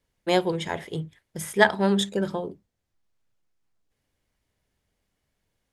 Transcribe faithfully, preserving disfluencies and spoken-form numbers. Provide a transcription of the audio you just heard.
دماغه مش عارف ايه. بس لا، هو مش كده خالص.